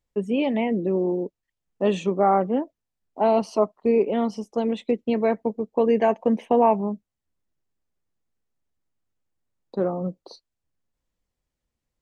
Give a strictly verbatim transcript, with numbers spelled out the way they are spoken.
fazia, né? Do, a jogar. Ah, só que eu não sei se te lembras que eu tinha bem pouca qualidade quando falava. Pronto.